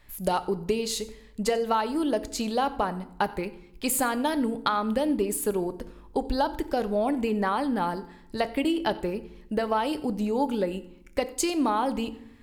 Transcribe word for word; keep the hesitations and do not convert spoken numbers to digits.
ਦਾ ਉਦੇਸ਼ ਜਲਵਾਯੂ ਲਕਚੀਲਾਪਨ ਅਤੇ ਕਿਸਾਨਾਂ ਨੂੰ ਆਮਦਨ ਦੇ ਸਰੋਤ ਉਪਲਬਧ ਕਰਵਾਉਣ ਦੇ ਨਾਲ ਨਾਲ ਲੱਕੜੀ ਅਤੇ ਦਵਾਈ ਉਦਯੋਗ ਲਈ ਕੱਚੇ ਮਾਲ ਦੀ